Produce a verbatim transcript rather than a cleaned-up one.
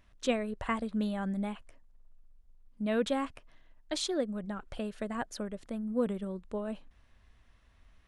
Jerry patted me on the neck. "No, Jack, a shilling would not pay for that sort of thing, would it, old boy?"